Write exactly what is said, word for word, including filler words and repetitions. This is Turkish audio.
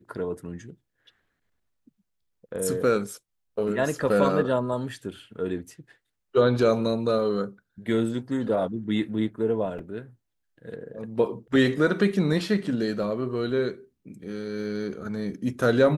kravatın ucu. Ee, Süper. Abi, Yani süper kafanda abi. canlanmıştır öyle bir tip. Şu an canlandı abi. Gözlüklüydü abi. bıy- bıyıkları vardı. Ee, Ba- Bıyıkları peki ne şekildeydi abi? Böyle e, hani İtalyan